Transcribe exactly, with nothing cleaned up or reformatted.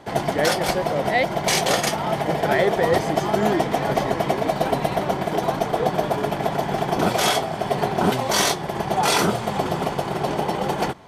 Ja, ik heb het ook. Echt? Grijpen is het stuur.